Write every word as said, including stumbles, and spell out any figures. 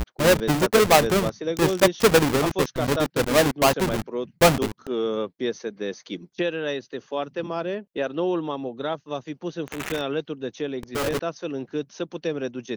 Vizitul Vasile Goldiș a fost casată nu se mai produc piese de schimb. Cererea este foarte mare, iar noul mamograf va fi pus în funcțiune alături de cel existent, astfel încât să putem reduce